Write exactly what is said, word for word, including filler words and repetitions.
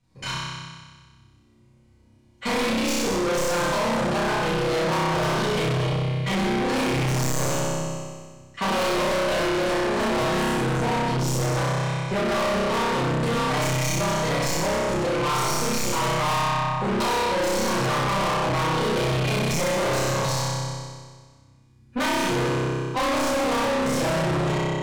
Matthew,